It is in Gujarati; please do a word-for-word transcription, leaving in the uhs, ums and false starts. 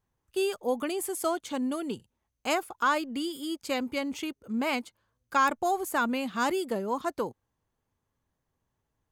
કી ઓગણીસસો છન્નુની એફઆઇડીઈ ચેમ્પિયનશિપ મેચ કાર્પોવ સામે હારી ગયો હતો.